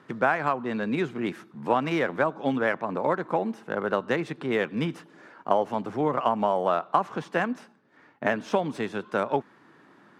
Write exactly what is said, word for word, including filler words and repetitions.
bijhouden in de nieuwsbrief wanneer welk onderwerp aan de orde komt. We hebben dat deze keer niet al van tevoren allemaal uh, afgestemd. En soms is het uh, ook